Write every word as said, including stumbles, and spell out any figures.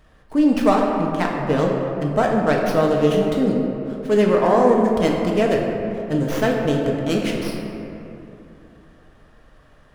Queen Trot and Cap'n Bill and Button-Bright saw the vision too, for they were all in the tent together, and the sight made them anxious.